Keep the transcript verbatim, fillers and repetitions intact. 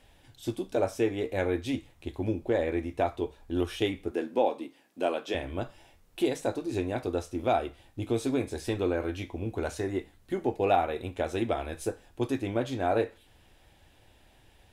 Su tutta la serie R G, che comunque ha ereditato lo shape del body dalla Gem, che è stato disegnato da Steve Vai. Di conseguenza, essendo la R G comunque la serie più popolare in casa Ibanez, potete immaginare